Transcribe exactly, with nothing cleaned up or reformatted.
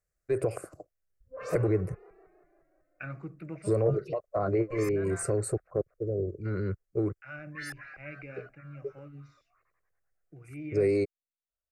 ليه تحفة، بحبه جدا. انا كنت خصوصا هو بفكر بيتحط عليه ان انا صوص سكر كده و... م- م. قول. اعمل حاجة تانية خالص، زي وهي ايه؟